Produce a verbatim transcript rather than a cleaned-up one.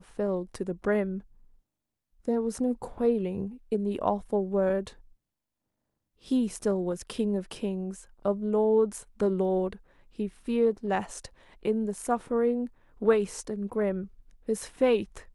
filled to the brim. There was no quailing in the awful word. He still was King of kings, of lords the Lord. He feared lest, in the suffering, waste and grim, his faith